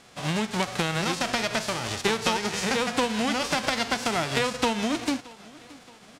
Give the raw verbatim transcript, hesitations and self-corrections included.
muito bacana. Não se apega a personagem. Eu tô, eu tô muito... Não se apega a personagem. Eu tô muito